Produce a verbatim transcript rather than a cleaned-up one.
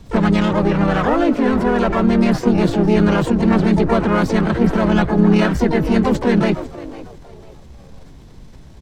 Esta mañana el Gobierno de Aragón, la incidencia de la pandemia sigue subiendo. En las últimas veinticuatro horas se han registrado en la comunidad setecientos treinta y